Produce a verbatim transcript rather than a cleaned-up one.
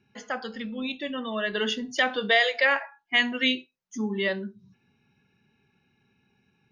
È stato attribuito in onore dello scienziato belga Henri Julien.